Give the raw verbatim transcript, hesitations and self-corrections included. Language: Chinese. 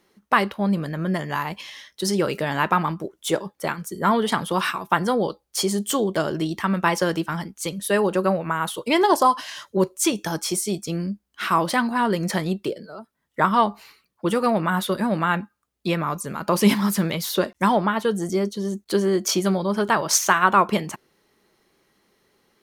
拜托你们能不能来就是有一个人来帮忙补救这样子。然后我就想说好，反正我其实住的离他们拍摄的地方很近，所以我就跟我妈说，因为那个时候我记得其实已经好像快要凌晨一点了，然后我就跟我妈说，因为我妈夜猫子嘛，都是夜猫子没睡，然后我妈就直接就是就是骑着摩托车带我杀到片场。